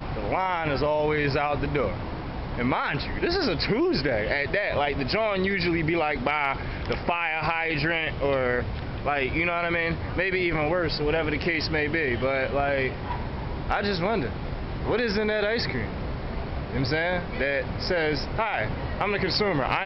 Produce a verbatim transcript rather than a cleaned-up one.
The line is always out the door. And mind you, this is a Tuesday at that. Like, the joint usually be like by the fire hydrant or, like, you know what I mean? Maybe even worse or whatever the case may be. But, like, I just wonder, what is in that ice cream? You know what I'm saying? That says, hi, I'm the consumer. I